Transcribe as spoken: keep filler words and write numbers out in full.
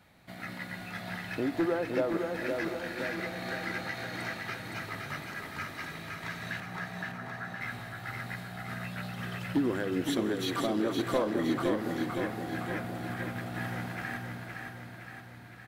Interact You gonna have somebody that's climbing up the car with you, car.